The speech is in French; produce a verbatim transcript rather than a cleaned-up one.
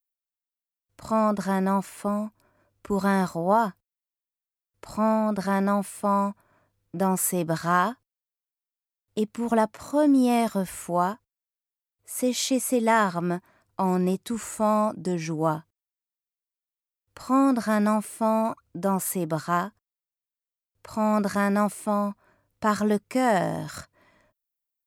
Prendre un enfant pour un roi, prendre un enfant dans ses bras, et pour la première fois, sécher ses larmes en étouffant de joie. Prendre un enfant dans ses bras, prendre un enfant par le cœur,